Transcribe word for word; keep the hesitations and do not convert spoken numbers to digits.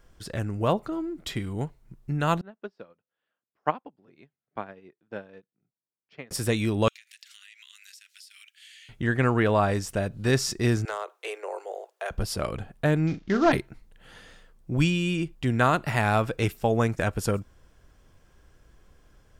And welcome to Not an Episode. Probably by the chances that you look at the time on this episode, you're going to realize that this is not a normal episode. And you're right. We do not have a full-length episode.